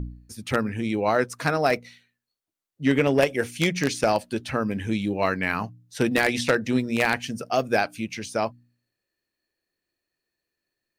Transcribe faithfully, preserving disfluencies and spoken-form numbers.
determine who you are. It's kind of like you're going to let your future self determine who you are now. So now you start doing the actions of that future self.